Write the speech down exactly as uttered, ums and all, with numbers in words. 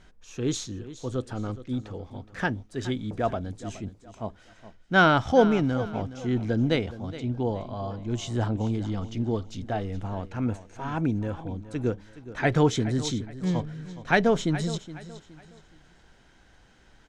随时或者常常低头、哦、看这些仪表板的资讯、哦。那后面呢、哦，其实人类、哦、经过呃，尤其是航空业界、哦、经过几代研发、哦，他们发明了、哦、这个抬头显示器，哦，抬头显示器。